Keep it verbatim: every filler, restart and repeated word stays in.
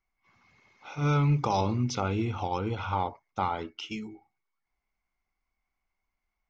香港仔海峽大橋